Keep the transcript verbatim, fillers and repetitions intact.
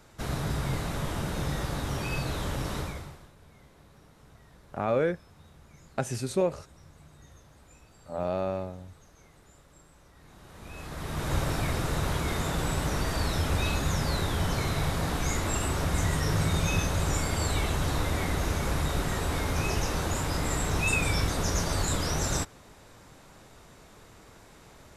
Ah ouais? Ah, c'est ce soir? Ah.